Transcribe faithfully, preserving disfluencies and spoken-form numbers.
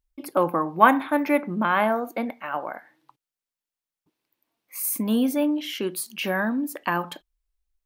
over one hundred miles an hour. Sneezing shoots germs out